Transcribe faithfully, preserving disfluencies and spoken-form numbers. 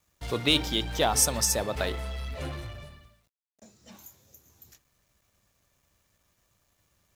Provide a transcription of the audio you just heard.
तो देखिए क्या समस्या बताई।